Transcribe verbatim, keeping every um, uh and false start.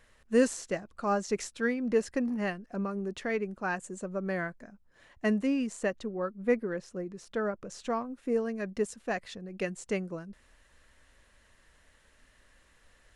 This step caused extreme discontent among the trading classes of America, and these set to work vigorously to stir up a strong feeling of disaffection against England.